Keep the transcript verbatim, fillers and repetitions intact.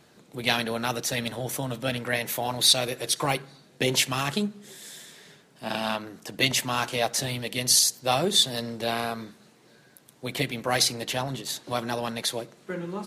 we're going to another team in Hawthorn, have been in grand finals, so that it's great benchmarking um, to benchmark our team against those, and um, we keep embracing the challenges. We'll have another one next week. Brendan, last